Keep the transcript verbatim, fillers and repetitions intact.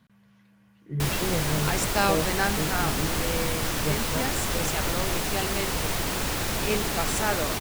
a esta ordenanza de licencias que se aprobó inicialmente el pasado